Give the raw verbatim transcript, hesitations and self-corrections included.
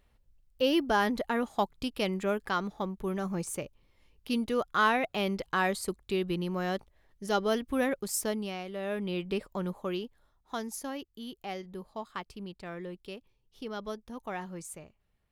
এই বান্ধ আৰু শক্তি কেন্দ্ৰৰ কাম সম্পূৰ্ণ হৈছে, কিন্তু আৰ এণ্ড আৰ চুক্তিৰ বিনিময়ত জবলপুৰৰ উচ্চ ন্যায়ালয়ৰ নিৰ্দেশ অনুসৰি সঞ্চয় ই এল দুশ ষাঠি মিটাৰলৈকে সীমাবদ্ধ কৰা হৈছে।